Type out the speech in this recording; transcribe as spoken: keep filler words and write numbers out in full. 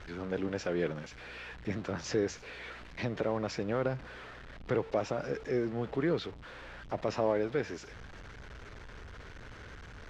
que son de lunes a viernes. Y entonces entra una señora, pero pasa, es muy curioso, ha pasado varias veces.